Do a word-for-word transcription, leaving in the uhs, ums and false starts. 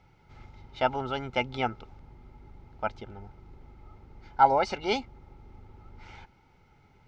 Сейчас будем звонить агенту квартирному. Алло, Сергей?